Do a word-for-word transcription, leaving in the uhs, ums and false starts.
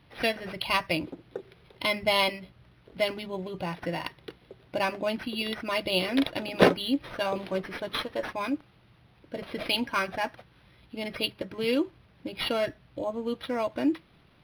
serves as a capping, and then then we will loop after that. But I'm going to use my bands, I mean my beads, so I'm going to switch to this one, but it's the same concept. You're going to take the blue, make sure all the loops are open,